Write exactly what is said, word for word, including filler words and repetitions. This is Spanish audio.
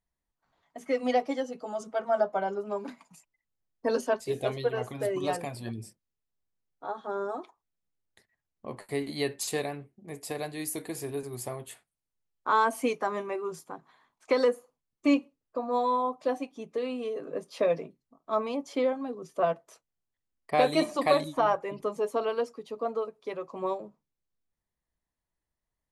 Es que mira que yo soy como súper mala para los nombres de los Sí, artistas, también yo pero me es acuerdo es por Lady las algo. canciones. Ajá. Ok, y Ed Sheeran. Ed Sheeran yo he visto que a ustedes les gusta mucho. Ah, sí, también me gusta. Es que les, sí, como clasiquito y es chévere. A mí Ed Sheeran me gusta harto. Creo que es Cali, súper Cali. sad, entonces solo lo escucho cuando quiero como